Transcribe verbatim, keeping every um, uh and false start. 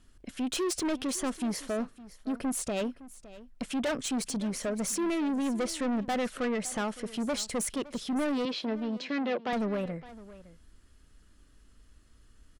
If you choose to make yourself useful, you can stay. If you don't choose to do so, the sooner you leave this room, the better for yourself if you wish to escape the humiliation of being turned out by the waiter.